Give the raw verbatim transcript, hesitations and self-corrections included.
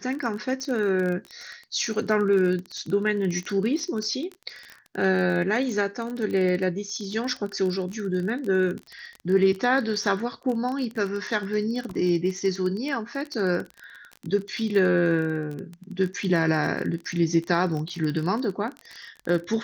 qu'en fait, euh, sur, dans le domaine du tourisme aussi, euh, là, ils attendent les, la décision, je crois que c'est aujourd'hui ou demain, de, de l'État, de savoir comment ils peuvent faire venir des, des saisonniers, en fait, euh, depuis, le, depuis, la, la, depuis les États bon, qui le demandent, quoi, euh, pour